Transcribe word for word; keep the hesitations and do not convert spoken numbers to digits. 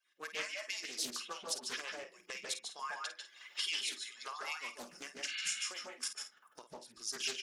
When everything is close to the head, remains quiet, he is relying on the mental strength of his position.